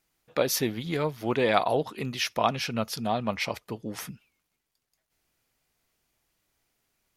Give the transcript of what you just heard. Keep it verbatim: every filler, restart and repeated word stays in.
Bei Sevilla wurde er auch in die spanische Nationalmannschaft berufen.